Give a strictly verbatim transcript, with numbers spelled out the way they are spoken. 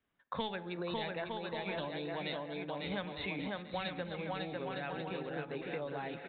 COVID related, I guess, COVID, I guess, they wanted, wanted him to, him, wanted them to, wanted them to, because they feel like